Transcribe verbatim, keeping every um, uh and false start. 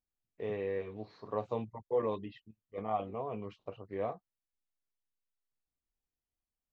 eh, uf, roza un poco lo disfuncional, ¿no? En nuestra sociedad.